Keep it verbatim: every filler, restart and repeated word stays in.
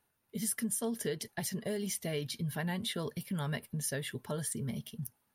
It has consulted at an early stage in financial, economic and social policy making.